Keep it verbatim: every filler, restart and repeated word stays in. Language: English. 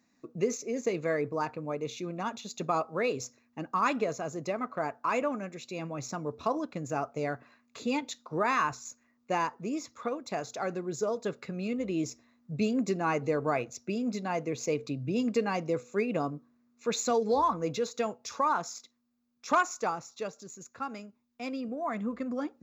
This is a very black and white issue and not just about race. And I guess as a Democrat, I don't understand why some Republicans out there can't grasp that these protests are the result of communities being denied their rights, being denied their safety, being denied their freedom for so long. They just don't trust, trust us, justice is coming anymore. And who can blame them?